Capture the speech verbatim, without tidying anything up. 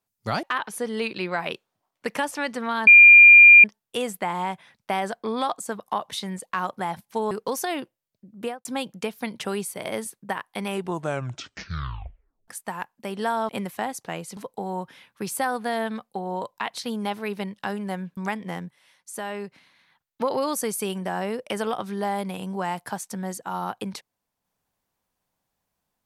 right? Absolutely right. The customer demand is there. There's lots of options out there for you. Also, be able to make different choices that enable them to that they love in the first place, or resell them, or actually never even own them, rent them. So what we're also seeing, though, is a lot of learning where customers are inter-